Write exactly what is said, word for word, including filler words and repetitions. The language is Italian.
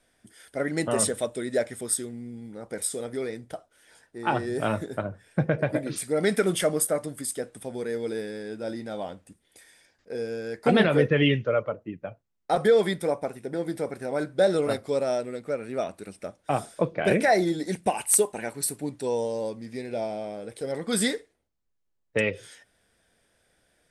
Probabilmente si Ah, è fatto l'idea che fosse un- una persona violenta ah, e... ah, ah. e quindi sicuramente non ci ha mostrato un fischietto favorevole da lì in avanti. Eh, Almeno avete comunque, vinto la partita. abbiamo vinto la partita, abbiamo vinto la partita, ma il bello non è Ah, ancora, non è ancora arrivato in realtà. ah, ok. Perché il, il pazzo, perché a questo punto mi viene da, da chiamarlo così, Sì.